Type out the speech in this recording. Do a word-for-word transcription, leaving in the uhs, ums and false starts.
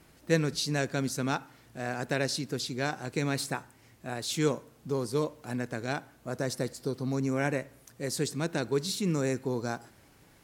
天の父なる神様、新しい年が明けました。主よ、どうぞあなたが私たちと共におられ、そしてまたご自身の栄光が